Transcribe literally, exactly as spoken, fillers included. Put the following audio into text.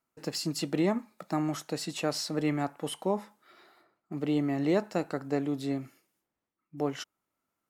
Это в сентябре, потому что сейчас время отпусков, время лета, когда люди больше